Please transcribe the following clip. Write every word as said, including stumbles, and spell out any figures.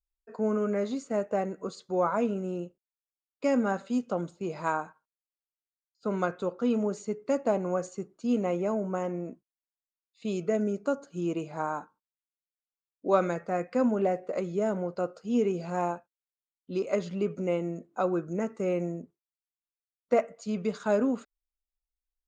تكون نجسة أسبوعين كما في طمسها، ثم تقيم ستة وستين يومًا في دم تطهيرها، ومتى كملت أيام تطهيرها لأجل ابن أو ابنة تأتي بخروف